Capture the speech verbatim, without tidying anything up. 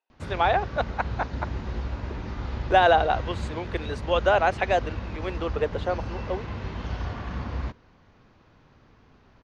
معايا لا لا لا بص، ممكن الاسبوع ده انا عايز حاجه اليومين دول بجد عشان مخنوق قوي.